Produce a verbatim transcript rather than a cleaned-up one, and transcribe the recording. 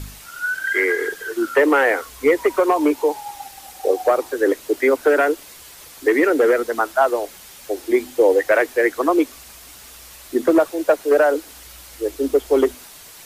que el tema y es económico por parte del Ejecutivo Federal, debieron de haber demandado conflicto de carácter económico. Y entonces la Junta Federal de Asuntos